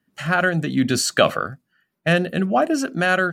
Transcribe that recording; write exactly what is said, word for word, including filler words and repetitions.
pattern that you discover? And, and why does it matter